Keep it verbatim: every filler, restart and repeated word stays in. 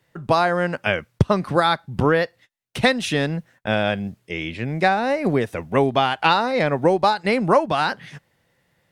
Byron, a punk rock Brit, Kenshin, an Asian guy with a robot eye and a robot named Robot,